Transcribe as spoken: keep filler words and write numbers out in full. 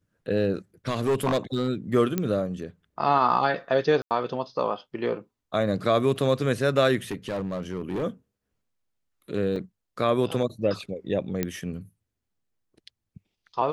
Ee, kahve otomatlarını gördün mü daha önce? Aa, ay- evet evet, kahve otomatı da var, biliyorum. Aynen, kahve otomatı mesela daha yüksek kâr marjı oluyor. Ee, Kahve Ha, otomatı da açma, yapmayı düşündüm. Kahve